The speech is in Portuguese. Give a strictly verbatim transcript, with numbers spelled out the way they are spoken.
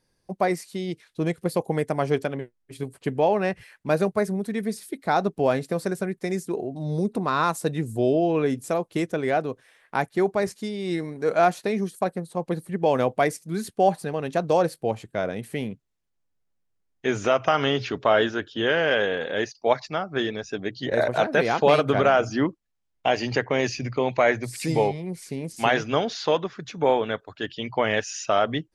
um país que, tudo bem que o pessoal comenta majoritariamente do futebol, né? Mas é um país muito diversificado, pô. A gente tem uma seleção de tênis muito massa, de vôlei, de sei lá o quê, tá ligado? Aqui é o país que. Eu acho até injusto falar que é só o país do futebol, né? É o país dos esportes, né, mano? A gente adora esporte, cara. Enfim. Exatamente, o país aqui é, é esporte na veia, né? Você vê que É é, esporte na até veia. fora Amém, do cara. Brasil a gente é conhecido como o país do futebol. Sim, sim, Mas sim. não só do futebol, né? Porque quem conhece sabe